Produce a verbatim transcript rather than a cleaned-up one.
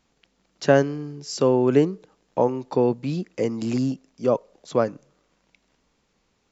Chan Sow Lin Ong Koh Bee and Lee Yock Suan